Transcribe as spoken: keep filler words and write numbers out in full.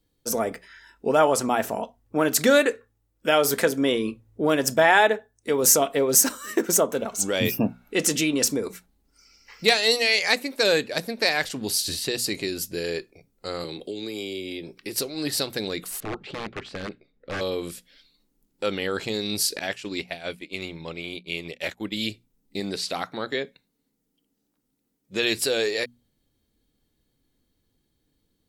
It's like, well, that wasn't my fault. When it's good, that was because of me. When it's bad, it was so, it was it was something else. Right. It's a genius move. Yeah, and I, I think the I think the actual statistic is that um, only it's only something like fourteen percent of Americans actually have any money in equity in the stock market. That it's a